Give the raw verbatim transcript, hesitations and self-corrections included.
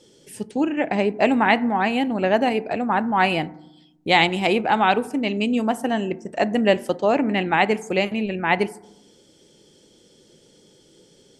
الفطور هيبقى له ميعاد معين والغدا هيبقى له ميعاد معين. يعني هيبقى معروف ان المنيو مثلا اللي بتتقدم للفطار من الميعاد الفلاني للميعاد الفلاني.